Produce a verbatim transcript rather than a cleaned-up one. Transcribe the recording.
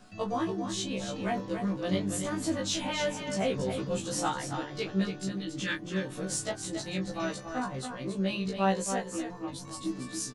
A wild cheer rent the room, and instanter the chairs and tables were pushed aside, but Dick Middleton and Jack Norfolk stepped into the improvised prize ring made by the set across the stoops.